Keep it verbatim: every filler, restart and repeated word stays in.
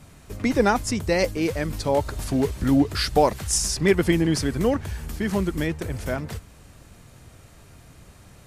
Bei der Nazi der E M-Tag von Blue Sports. Wir befinden uns wieder nur fünfhundert Meter entfernt